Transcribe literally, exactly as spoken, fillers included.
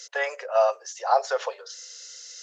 think um, is the answer for your